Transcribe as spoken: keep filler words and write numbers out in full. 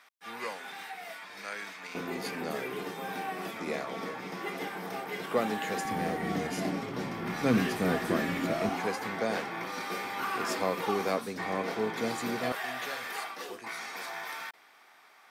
Wrong. No means no. The album. It's quite an interesting album, this. No means no, quite an interesting band. It's hardcore without being hardcore, jazzy without being jazz. What is it?